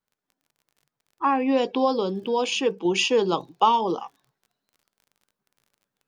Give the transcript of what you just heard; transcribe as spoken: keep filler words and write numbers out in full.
二月多伦多是不是冷爆了